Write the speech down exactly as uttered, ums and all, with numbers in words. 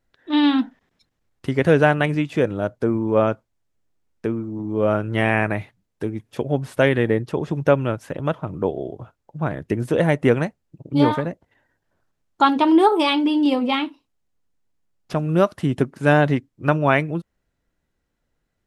Ừ. Thì cái thời gian anh di chuyển là từ ờ, từ ờ, nhà này, từ chỗ homestay đấy đến chỗ trung tâm là sẽ mất khoảng độ cũng phải tiếng rưỡi hai tiếng đấy, cũng nhiều phết Yeah. đấy. Còn trong nước thì anh đi nhiều chưa anh? Trong nước thì thực ra thì năm ngoái anh cũng